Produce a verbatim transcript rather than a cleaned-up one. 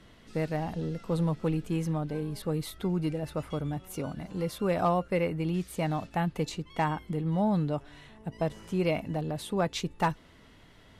per il cosmopolitismo dei suoi studi, della sua formazione. Le sue opere deliziano tante città del mondo, a partire dalla sua città